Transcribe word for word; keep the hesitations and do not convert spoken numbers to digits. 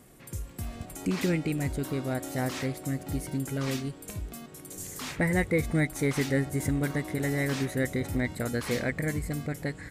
T twenty मैचों के बाद चार टेस्ट मैच की श्रृंखला होगी। पहला टेस्ट मैच छह से दस दिसंबर तक खेला जाएगा, दूसरा टेस्ट मैच चौदह से अठारह दिसंबर तक